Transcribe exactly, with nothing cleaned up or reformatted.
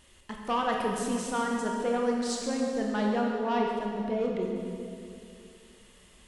I thought I could see signs of failing strength in my young wife and the baby.